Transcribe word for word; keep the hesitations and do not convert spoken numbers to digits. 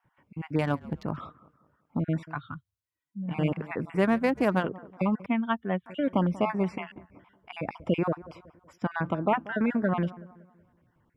זה דיאלוג פתוח, ממש ככה. וזה מביא אותי, אבל גם כן רק להזכיר את הנושא הזה של הטיות. זאת אומרת, הרבה פעמים גם אנשים